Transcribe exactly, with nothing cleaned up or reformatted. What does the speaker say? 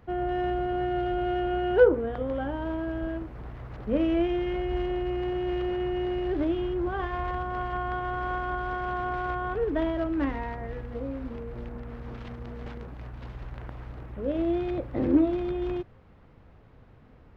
will love is the one that'll marry you with me.